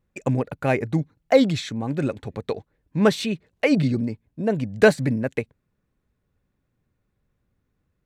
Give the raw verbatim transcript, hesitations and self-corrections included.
ꯑꯃꯣꯠ-ꯑꯀꯥꯏ ꯑꯗꯨ ꯑꯩꯒꯤ ꯁꯨꯃꯥꯡꯗ ꯂꯪꯊꯣꯛꯄ ꯇꯣꯛꯑꯣ꯫ ꯃꯁꯤ ꯑꯩꯒꯤ ꯌꯨꯝꯅꯤ, ꯅꯪꯒꯤ ꯗꯁꯠꯕꯤꯟ ꯅꯠꯇꯦ!